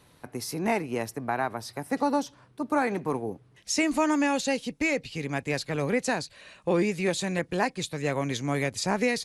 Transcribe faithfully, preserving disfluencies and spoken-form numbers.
τη συνέργεια στην παράβαση καθήκοντος του πρώην Υπουργού. Σύμφωνα με όσα έχει πει ο επιχειρηματίας Καλογρίτσας, ο ίδιος ενεπλάκη στο διαγωνισμό για τις άδειες